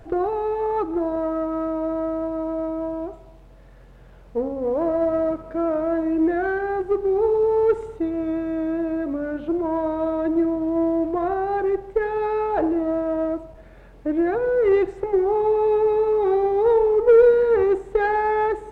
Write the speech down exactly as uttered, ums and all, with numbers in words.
Reiks